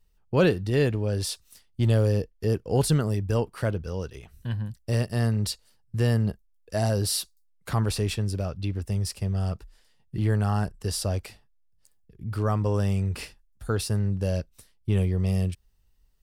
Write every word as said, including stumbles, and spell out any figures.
what it did was, you know, it, it ultimately built credibility. Mm-hmm. And, and then as conversations about deeper things came up, you're not this like grumbling person that, you know, your manager